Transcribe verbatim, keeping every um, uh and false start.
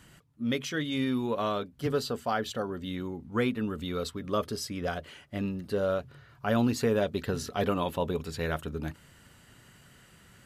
Make sure you uh, give us a five-star review, rate and review us. We'd love to see that. And uh, I only say that because I don't know if I'll be able to say it after the next.